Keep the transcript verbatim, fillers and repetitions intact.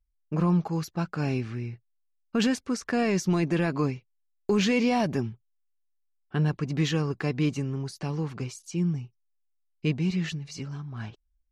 Громко успокаиваю. «Уже спускаюсь, мой дорогой. Уже рядом». Она подбежала к обеденному столу в гостиной и бережно взяла Май.